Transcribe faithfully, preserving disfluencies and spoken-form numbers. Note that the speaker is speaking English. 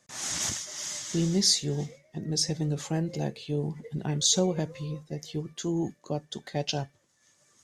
We miss you and miss having a friend like you, and I'm so happy that you two got to catch up.